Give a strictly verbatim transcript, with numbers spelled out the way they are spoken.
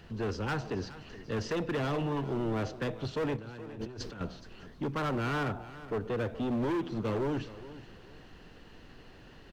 desastres, é, sempre há um, um aspecto solidário dos estados. E o Paraná, por ter aqui muitos gaúchos,